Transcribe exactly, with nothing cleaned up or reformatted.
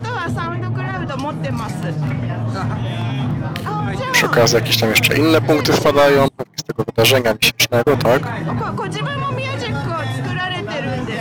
サウンドクラウド持ってます。Przy okazji jakieś tam jeszcze inne punkty wpadają z tego wydarzenia miesięcznego, tak?